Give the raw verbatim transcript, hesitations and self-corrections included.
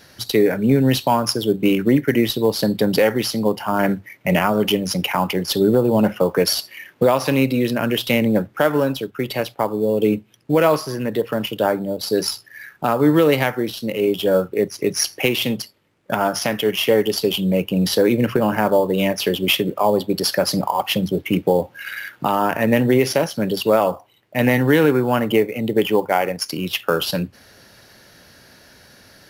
to immune responses would be reproducible symptoms every single time an allergen is encountered. So we really want to focus. We also need to use an understanding of prevalence or pretest probability. What else is in the differential diagnosis? Uh, we really have reached an age of it's, it's patient-centered uh, shared decision-making. So even if we don't have all the answers, we should always be discussing options with people. Uh, and then reassessment as well. And then really we want to give individual guidance to each person.